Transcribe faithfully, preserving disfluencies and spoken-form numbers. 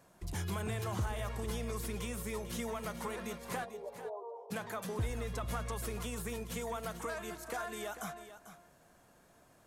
Maneno haya kunyimi usingizi ukiwa na credit card, na kaburini tapata usingizi nikiwa na credit card ya